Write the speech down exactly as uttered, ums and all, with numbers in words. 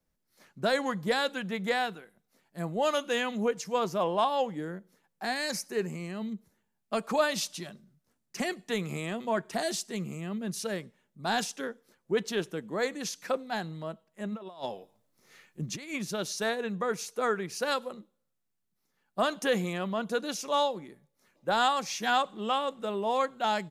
They were gathered together, and one of them, which was a lawyer, asked him a question, tempting him or testing him and saying, Master, which is the greatest commandment in the law? And Jesus said in verse thirty-seven, unto him, unto this lawyer, thou shalt love the Lord thy